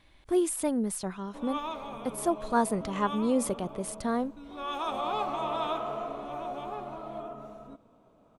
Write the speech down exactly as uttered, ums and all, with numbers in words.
Please sing, Mister Hoffman. It's so pleasant to have music at this time.